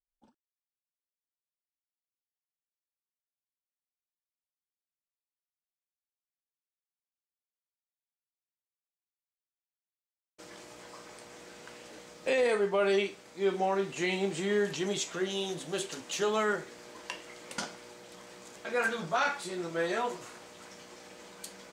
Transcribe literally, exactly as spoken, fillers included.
Hey everybody, good morning. James here, Jimmy Screens, Mister Chiller. I got a new box in the mail.